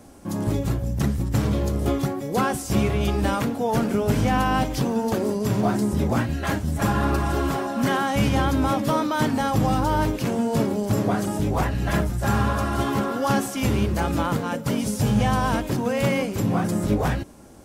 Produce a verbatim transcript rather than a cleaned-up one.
Wasiri na kondro yatu wasi wanasa na ya mavama na watu wasi wanasa wasiri na mahadisi yatu wasi wanasa